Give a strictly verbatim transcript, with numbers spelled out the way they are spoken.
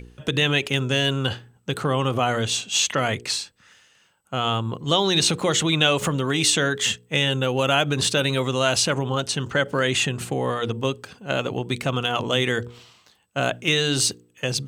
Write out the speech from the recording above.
epidemic and then the coronavirus strikes. Um, loneliness, of course, we know from the research and uh, what I've been studying over the last several months in preparation for the book uh, that will be coming out later, uh, is as